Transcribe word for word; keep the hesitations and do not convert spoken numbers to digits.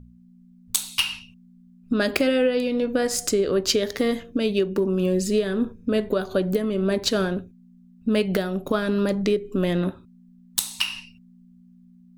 Makerere University ochike me yubu museum me gwako jami machon me gang kwan madit meno.